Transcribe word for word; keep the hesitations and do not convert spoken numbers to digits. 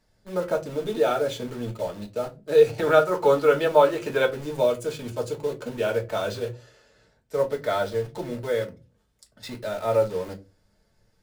Il mercato immobiliare è sempre un'incognita. E un altro contro è mia moglie chiederebbe il divorzio se gli faccio cambiare case, troppe case. Comunque sì, ha ragione.